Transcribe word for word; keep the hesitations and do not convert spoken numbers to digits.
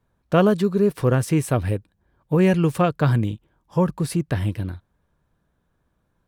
ᱛᱟᱞᱟᱡᱩᱜᱽᱨᱮ ᱯᱷᱚᱨᱟᱥᱤ ᱥᱟᱣᱦᱮᱫ ᱳᱭᱟᱨᱞᱩᱯᱷ ᱟᱜ ᱠᱟᱹᱦᱱᱤ ᱦᱚᱲ ᱠᱩᱥᱤ ᱛᱟᱦᱮᱸ ᱠᱟᱱᱟ ᱾